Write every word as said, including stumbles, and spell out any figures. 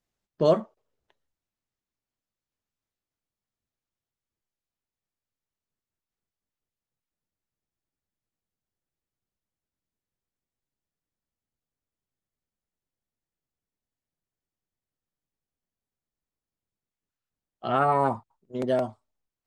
¿Por? Ah, mira.